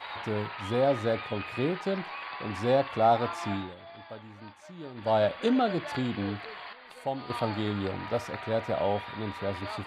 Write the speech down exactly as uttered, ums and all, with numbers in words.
Sehr, sehr konkrete und sehr klare Ziele. Und bei diesen Zielen war er immer getrieben vom Evangelium. Das erklärt er auch in den Versen